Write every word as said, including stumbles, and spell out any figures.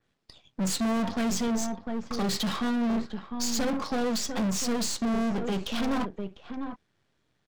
In small places, close to home, so close and so small that they cannot